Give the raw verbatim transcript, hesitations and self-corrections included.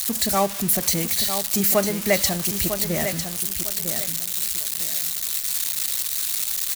Mit Raupen vertilgt, die von den Blättern gepickt werden.